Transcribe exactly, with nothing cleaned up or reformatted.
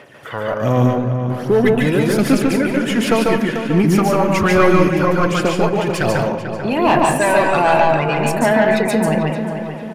Um, before we get into this, introduce yourself. If you meet someone on trail, you tell them about yourself, what would you tell them? Yeah, so uh, my name is Cara Richardson White.